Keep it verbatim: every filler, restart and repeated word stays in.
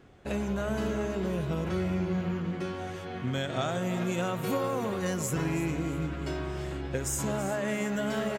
עיניי להרים, מאין יבוא עזרי, אשא עיניי